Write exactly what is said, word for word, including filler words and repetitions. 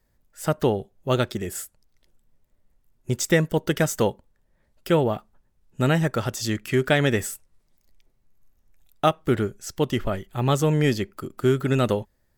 佐藤和垣です。日天ポッドキャスト、今日はななひゃくはちじゅうきゅうかいめです。Apple、Spotify、Amazon Music、Google など